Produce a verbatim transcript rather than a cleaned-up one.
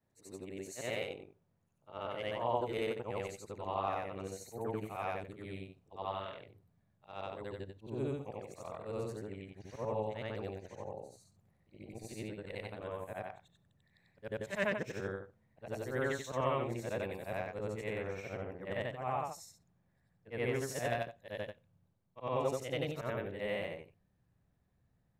exclusively the same. Uh, and they all did points to lie on this forty-five degree line. Uh, where the blue points are, those are the control angle controls. You can see that they have no effect. The temperature has a very strong resetting effect. Those data are shown in your red dots. It is set at almost any time of the day.